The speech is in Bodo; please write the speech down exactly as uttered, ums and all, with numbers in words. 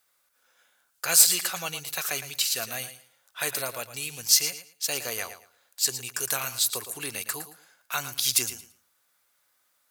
गाज्रि खामानिनि थाखाय मिथिजानाय हायद्राबादनि मोनसे जायगायाव जोंनि गोदान स्ट'र खुलिनायखौ आं गिदों।